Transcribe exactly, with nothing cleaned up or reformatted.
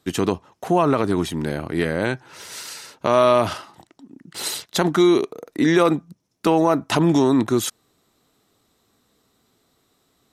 저도 코알라가 되고 싶네요. 예. 아, 참 그 일 년 동안 담근 그